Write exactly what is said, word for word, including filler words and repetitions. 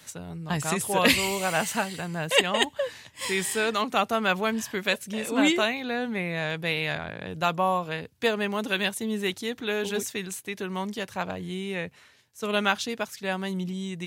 ça. Donc, ah, en trois ça. jours à la salle de la Nation. C'est ça. Donc, t'entends ma voix un petit peu fatiguée ce oui. matin, là, mais euh, ben, euh, d'abord, euh, permets-moi de remercier mes équipes. Là, oui. Juste féliciter tout le monde qui a travaillé euh, sur le marché, particulièrement Émilie